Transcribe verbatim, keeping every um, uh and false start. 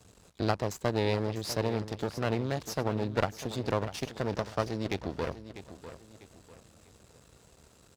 La testa deve necessariamente tornare immersa quando il braccio si trova a circa metà fase di recupero.